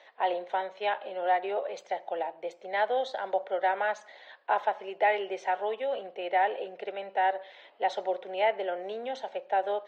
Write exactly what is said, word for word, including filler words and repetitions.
a la infancia en horario extraescolar, destinados ambos programas a facilitar el desarrollo integral e incrementar las oportunidades de los niños afectados